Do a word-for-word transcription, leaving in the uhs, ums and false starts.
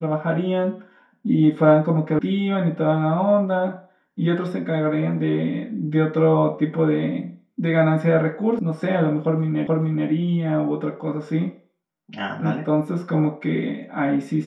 trabajarían y fueran como que iban y toda la onda, y otros se encargarían de, de otro tipo de, de ganancia de recursos, no sé, a lo mejor, mine- por minería u otra cosa así. Ándale. Entonces como que ahí sí